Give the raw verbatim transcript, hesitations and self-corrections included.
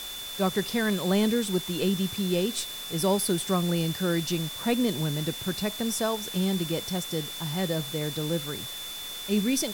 Doctor Karen Landers with the A D P H is also strongly encouraging pregnant women to protect themselves and to get tested ahead of their delivery. A recent